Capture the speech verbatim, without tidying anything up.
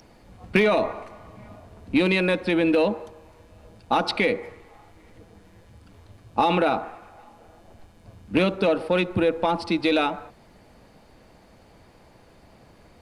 প্রিয় ইউনিয়ন নেতৃবৃন্দ, আজকে আমরা বৃহত্তর ফরিদপুরের পাঁচটি জেলা